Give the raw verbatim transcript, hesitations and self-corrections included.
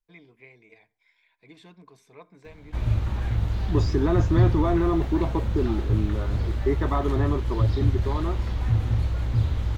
الغالي يعني. اجيب شويه مكسرات زي ما نجيب. بص، اللي انا سمعته بقى ان انا المفروض احط ال- ال- الكيكه بعد ما نعمل الطبقتين بتوعنا.